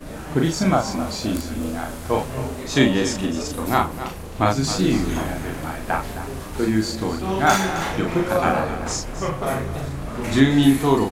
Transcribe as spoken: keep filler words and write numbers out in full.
クリスマスのシーズンになると、主イエス・キリストが貧しい海が出る前だというストーリーがよく語られます。住民登録